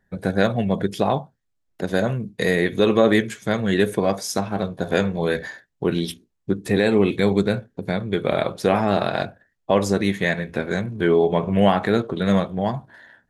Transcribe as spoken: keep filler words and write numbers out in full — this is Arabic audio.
انت فاهم هما بيطلعوا، انت فاهم آه، يفضلوا بقى بيمشوا فاهم ويلفوا بقى في الصحراء، انت فاهم و... وال... والتلال والجو ده انت فاهم بيبقى بصراحة حوار ظريف يعني، انت فاهم بيبقوا مجموعة كده كلنا مجموعة،